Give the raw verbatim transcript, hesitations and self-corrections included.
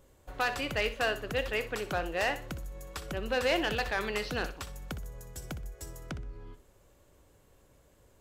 சப்பாத்தி தயிர் சாதத்துக்கு ட்ரை பண்ணி பாருங்க. ரொம்பவே நல்ல காம்பினேஷனாக இருக்கும்.